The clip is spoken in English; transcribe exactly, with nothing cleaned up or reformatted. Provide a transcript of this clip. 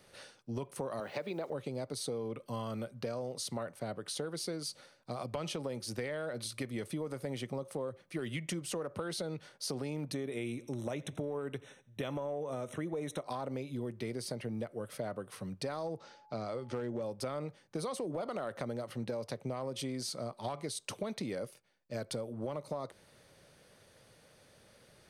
Look for our heavy networking episode on Dell Smart Fabric Services. Uh, a bunch of links there. I'll just give you a few other things you can look for. If you're a YouTube sort of person, Salim did a Lightboard demo, uh, three ways to automate your data center network fabric from Dell. Uh, very well done. There's also a webinar coming up from Dell Technologies, uh, August twentieth at uh, one o'clock.